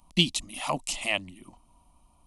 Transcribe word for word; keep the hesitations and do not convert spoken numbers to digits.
Beat me, how can you?